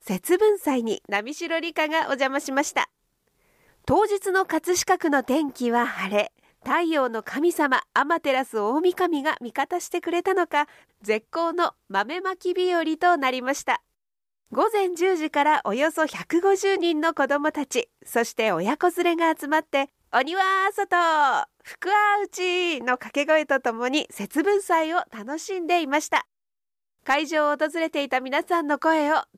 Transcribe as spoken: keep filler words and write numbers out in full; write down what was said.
節分祭に波代理香がお邪魔しました。当日の葛飾区の天気は晴れ、太陽の神様天照大神が味方してくれたのか、絶好の豆まき日和となりました。午前じゅうじからおよそひゃくごじゅうにんの子どもたち、そして親子連れが集まって、鬼は外、福は内の掛け声とともに節分祭を楽しんでいました。会場を訪れていた皆さんの声を